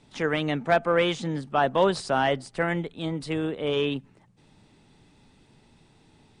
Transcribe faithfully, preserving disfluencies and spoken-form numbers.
and preparations by both sides turned into a